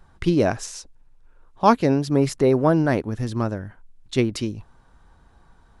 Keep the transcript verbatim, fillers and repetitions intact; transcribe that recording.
P S. Hawkins may stay one night with his mother. J T